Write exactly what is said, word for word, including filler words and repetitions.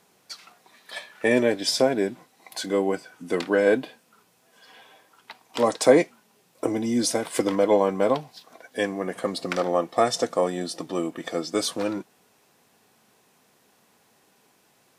And I decided to go with the red Loctite. I'm going to use that for the metal on metal, and when it comes to metal on plastic I'll use the blue, because this one